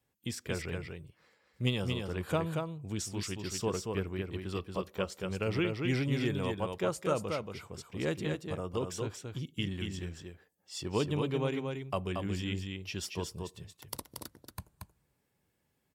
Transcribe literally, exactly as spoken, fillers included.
искажений. Меня зовут Алихан, вы слушаете сорок первый эпизод подкаста «Миражи», еженедельного подкаста об ошибках восприятия, парадоксах и иллюзиях. Сегодня мы говорим об иллюзии частотности.